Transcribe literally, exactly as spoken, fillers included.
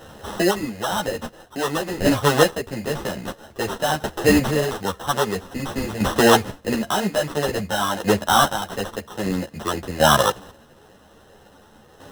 forty rabbits who were living in horrific conditions. Their stuffed cages were covered with feces and stored in an unventilated barn without access to clean drinking water.